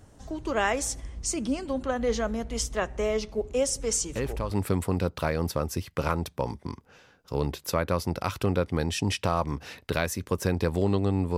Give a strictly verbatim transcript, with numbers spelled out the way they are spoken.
culturais, seguindo um planejamento estratégico específico. elftausendfünfhundertdreiundzwanzig Brandbomben. Rund zweitausendachthundert Menschen starben. dreißig Prozent der Wohnungen wurden